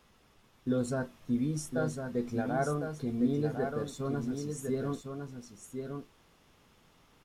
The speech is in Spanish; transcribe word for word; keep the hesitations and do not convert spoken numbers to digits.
Los activistas Los declararon activistas que miles de personas asistieron, asistieron